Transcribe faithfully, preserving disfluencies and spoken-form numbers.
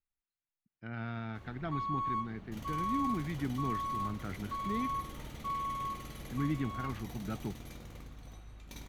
Когда мы смотрим на это интервью, мы видим множество монтажных склеек, мы видим хорошую подготовку